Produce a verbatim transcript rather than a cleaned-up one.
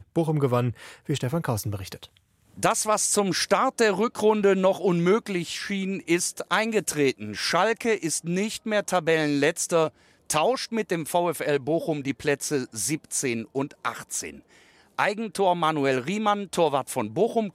Bochum gewann, wie Stefan Kaußen berichtet. Das, was zum Start der Rückrunde noch unmöglich schien, ist eingetreten. Schalke ist nicht mehr Tabellenletzter, tauscht mit dem VfL Bochum die Plätze siebzehn und achtzehn. Eigentor Manuel Riemann, Torwart von Bochum,